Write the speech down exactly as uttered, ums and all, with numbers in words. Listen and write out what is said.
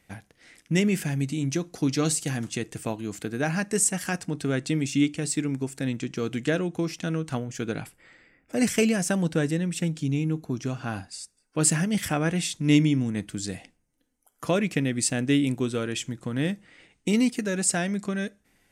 کرد. نمیفهمیدی اینجا کجاست که همچین اتفاقی افتاده. در حد سه خط متوجه میشی یک کسی رو میگفتن اینجا جادوگر رو کشتن و تموم شده رفت، ولی خیلی اصلا متوجه نمیشن گینه اینو کجا هست. واسه همین خبرش نمیمونه تو ذهن. کاری که نویسنده این گزارش میکنه اینه که داره سعی میکنه